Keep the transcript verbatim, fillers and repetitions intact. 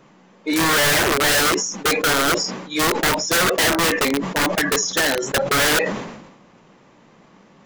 You wear wells because you observe everything from a distance. The play